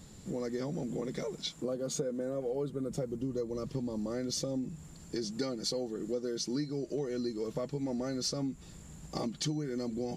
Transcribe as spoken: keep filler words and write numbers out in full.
when I get home, I'm going to college. Like I said, man, I've always been the type of dude that when I put my mind to something, it's done, it's over. Whether it's legal or illegal, if I put my mind to something, I'm to it and I'm going